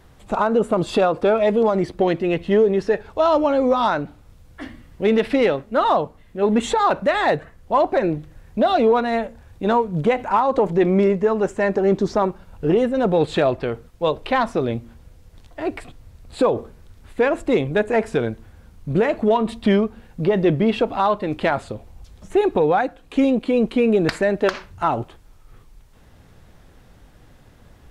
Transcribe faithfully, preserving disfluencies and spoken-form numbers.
under some shelter, everyone is pointing at you, and you say, well, I want to run. We're in the field. No, you'll be shot, dead, open. No, you want to, you know, get out of the middle, the center, into some reasonable shelter. Well, castling. Ex so, first thing, that's excellent. Black wants to get the bishop out and castle. Simple, right? King, king, king in the center, out.